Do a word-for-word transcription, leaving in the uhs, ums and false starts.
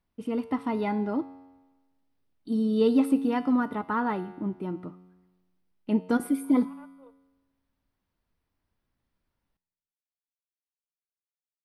especial está fallando y ella se queda como atrapada ahí un tiempo. Entonces, al